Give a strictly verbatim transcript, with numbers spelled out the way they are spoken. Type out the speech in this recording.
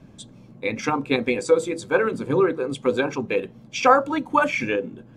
And Trump Campaign Associates, veterans of Hillary Clinton's presidential bid, sharply questioned